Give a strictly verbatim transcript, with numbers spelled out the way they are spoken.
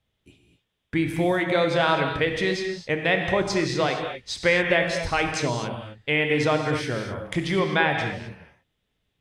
before he goes out and pitches, and then puts his like spandex tights on and his undershirt on. Could you imagine?